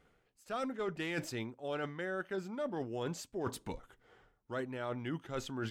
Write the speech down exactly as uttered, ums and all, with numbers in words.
It's time to go dancing on America's number one sportsbook. Right now, new customers